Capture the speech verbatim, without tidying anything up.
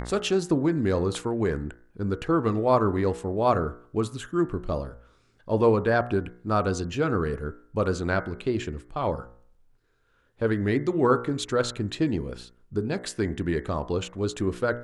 such as the windmill is for wind, and the turbine water wheel for water was the screw propeller, although adapted not as a generator, but as an application of power. Having made the work and stress continuous, the next thing to be accomplished was to effect